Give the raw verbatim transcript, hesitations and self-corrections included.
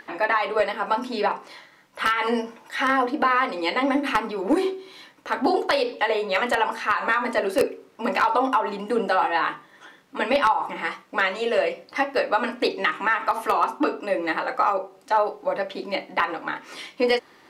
ก็ได้ด้วยนะคะบางทีแบบทานข้าวที่บ้านอย่างเงี้ยนั่งนั่งทานอยู่ผักบุ้งติดอะไรอย่างเงี้ยมันจะรำคาญมากมันจะรู้สึกเหมือนกับเอาต้องเอาลิ้นดุลตลอดเวลามันไม่ออกนะคะมานี่เลยถ้าเกิดว่ามันติดหนักมากก็ฟลอสปึกหนึ่งนะคะแล้วก็เอาเจ้าวอเตอร์พิกเนี่ยดันออกมาพิมจะ